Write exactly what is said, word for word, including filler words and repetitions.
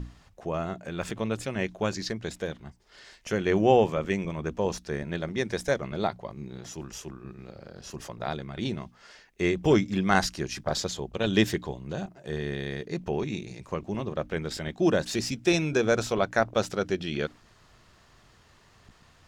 qua la fecondazione è quasi sempre esterna, cioè le uova vengono deposte nell'ambiente esterno, nell'acqua, sul, sul, sul fondale marino, e poi il maschio ci passa sopra, le feconda eh, e poi qualcuno dovrà prendersene cura. Se si tende verso la K strategia,